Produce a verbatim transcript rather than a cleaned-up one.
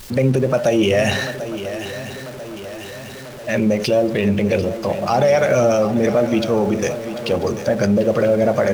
Painting तुझे पता ही है। मैं फिलहाल पेंटिंग कर सकता हूँ। अरे यार अ, मेरे पास बीच में वो भी थे, क्या बोलते हैं, गंदे कपड़े वगैरह पड़े